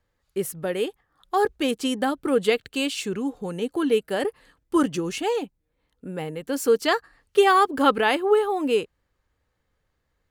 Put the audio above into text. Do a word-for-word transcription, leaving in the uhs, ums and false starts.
اس بڑے اور پیچیدہ پروجیکٹ کے شروع ہونے کو لے کر پرجوش ہیں! میں نے تو سوچا کہ آپ گھبرائے ہوئے ہوں گے۔